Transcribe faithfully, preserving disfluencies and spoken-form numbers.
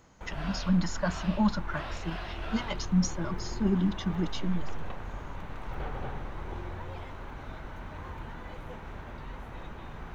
when discussing orthopraxy limit themselves solely to ritualism.